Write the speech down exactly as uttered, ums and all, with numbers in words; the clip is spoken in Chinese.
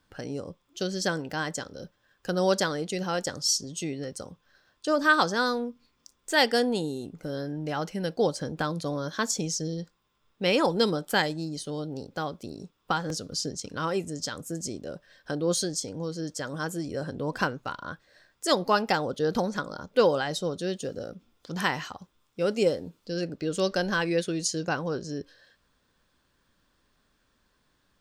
朋友，就是像你刚才讲的，可能我讲了一句他会讲十句那种，就他好像在跟你可能聊天的过程当中呢，他其实没有那么在意说你到底发生什么事情，然后一直讲自己的很多事情，或是讲他自己的很多看法啊，这种观感我觉得通常啦，对我来说我就会觉得不太好，有点就是比如说跟他约出去吃饭，或者是